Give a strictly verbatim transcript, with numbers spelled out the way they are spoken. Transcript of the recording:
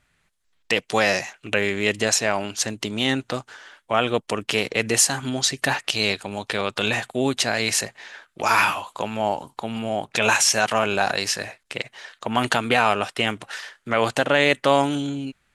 te puede revivir ya sea un sentimiento o algo, porque es de esas músicas que como que tú le escuchas y dices, wow, como, como clase de rola, dices, que cómo han cambiado los tiempos. Me gusta el reggaetón